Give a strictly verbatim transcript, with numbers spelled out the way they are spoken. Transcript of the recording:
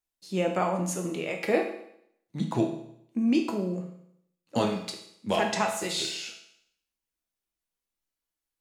hier bei uns um die Ecke. Miku. Miku. Und fantastisch.